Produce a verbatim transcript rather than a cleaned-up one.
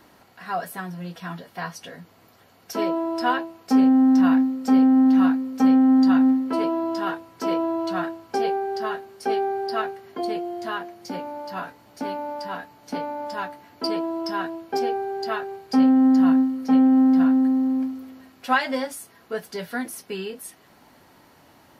how it sounds when you count it faster. Tick tock, tick tock, tick tock, tick tock, tick tock, tick tock, tick tock, tick tock, tick tock, tick tock, tick tock, tick tock, tick tock, tick tock, tick tock, tick tock. Try this with different speeds.